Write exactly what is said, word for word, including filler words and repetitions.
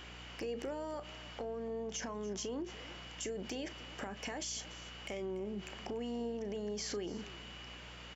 Gabriel Oon Chong Jin, Judith Prakash, and Gwee Li Sui.